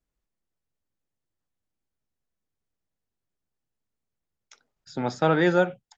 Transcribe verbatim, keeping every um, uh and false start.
بس مسطرة ليزر.